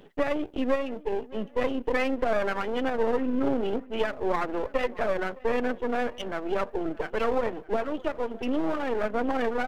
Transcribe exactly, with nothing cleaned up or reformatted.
seis y veinte y seis y treinta de la mañana de hoy lunes, día cuatro, cerca de la sede nacional en la vía pública. Pero bueno, la lucha continúa en la Roma de Blanco.